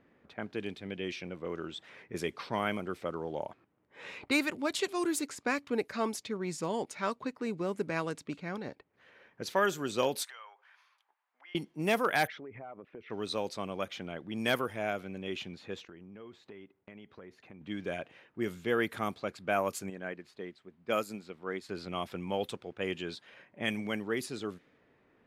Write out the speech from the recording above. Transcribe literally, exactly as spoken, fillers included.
Attempted intimidation of voters is a crime under federal law. David, what should voters expect when it comes to results? How quickly will the ballots be counted? As far as results go, we never actually have official results on election night. We never have in the nation's history. No state, any place can do that. We have very complex ballots in the United States with dozens of races and often multiple pages. And when races are